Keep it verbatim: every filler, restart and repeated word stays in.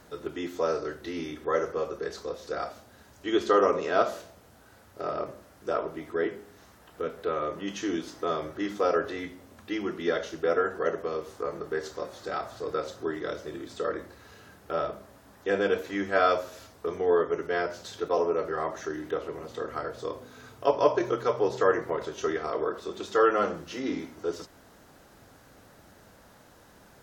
the B flat or D right above the bass clef staff. If you could start on the F, uh, that would be great. But um, you choose um, B flat or D. D would be actually better, right above um, the bass clef staff. So that's where you guys need to be starting. Uh, and then if you have a more of an advanced development of your embouchure, you definitely want to start higher. So I'll, I'll pick a couple of starting points and show you how it works. So just starting on G, this is